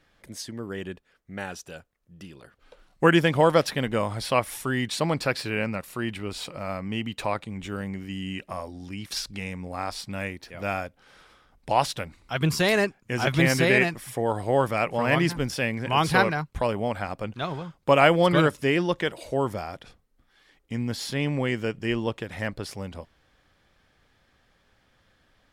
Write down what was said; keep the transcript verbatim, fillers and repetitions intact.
consumer-rated Mazda dealer. Where do you think Horvat's going to go? I saw Friedge. Someone texted it in that Friedge was uh, maybe talking during the uh, Leafs game last night yep. that Boston. I've been saying it. Is I've a been candidate saying it. for Horvat. Well, Andy's time. been saying it. Long so time now. Probably won't happen. No. Well, but I wonder if they look at Horvat in the same way that they look at Hampus Lindholm.